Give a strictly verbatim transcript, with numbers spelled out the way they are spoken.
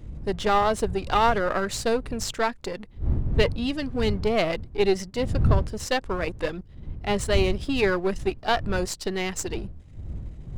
The jaws of the otter are so constructed that even when dead, it is difficult to separate them, as they adhere with the utmost tenacity.